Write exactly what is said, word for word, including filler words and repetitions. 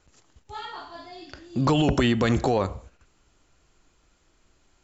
глупый ебанько